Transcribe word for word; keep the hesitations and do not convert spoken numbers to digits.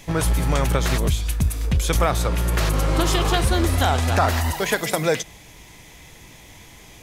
umysł i w moją wrażliwość. Przepraszam. To się czasem zdarza. Tak, to się jakoś tam leczy.